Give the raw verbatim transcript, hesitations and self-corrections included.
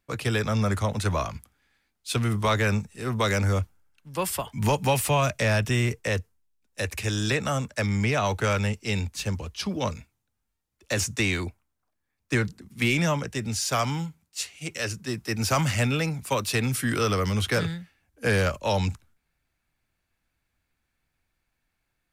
kalenderen, når det kommer til varme. Så vil vi bare gerne, jeg vil bare gerne høre. Hvorfor? Hvor, hvorfor er det, at, at kalenderen er mere afgørende end temperaturen? Altså, det er jo... Det er jo vi er enige om, at det er den samme, te, altså, det, det er den samme handling for at tænde fyret, eller hvad man nu skal, mm. øh, om...